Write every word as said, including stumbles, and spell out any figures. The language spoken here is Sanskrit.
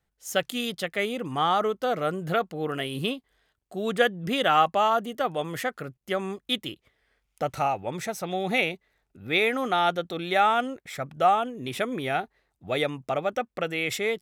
सकीचकैर्मारुतरन्ध्रपूर्णैः कूजद्भिरापादितवंशकृत्यम् इति, तथा वंशसमूहे वेणुनादतुल्यान् शब्दान् निशम्य वयं पर्वतप्रदेशे